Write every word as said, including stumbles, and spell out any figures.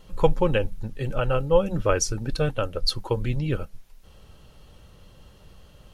Komponenten in einer neuen Weise miteinander zu kombinieren.